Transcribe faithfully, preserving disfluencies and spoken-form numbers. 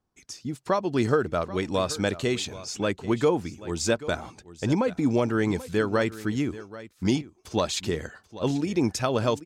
You've probably heard about weight loss medications like Wegovy or Zepbound, and you might be wondering if they're right for you. Meet PlushCare, a leading telehealth